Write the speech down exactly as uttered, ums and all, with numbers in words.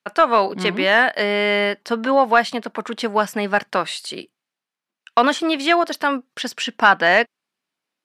atował u ciebie, y, to było właśnie to poczucie własnej wartości. Ono się nie wzięło też tam przez przypadek.